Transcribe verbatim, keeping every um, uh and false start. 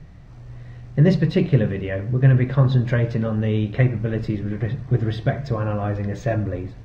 In this particular video, we're going to be concentrating on the capabilities with respect to analysing assemblies.